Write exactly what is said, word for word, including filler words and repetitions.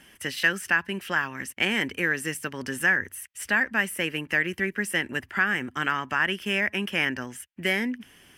to show-stopping flowers and irresistible desserts. Start by saving thirty-three percent with Prime on all body care and candles. Then